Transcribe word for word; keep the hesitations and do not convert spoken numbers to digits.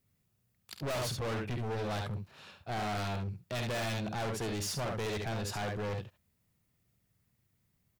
well supported. People really like them. Um, and then I would say the Smart Beta, kind of this hybrid.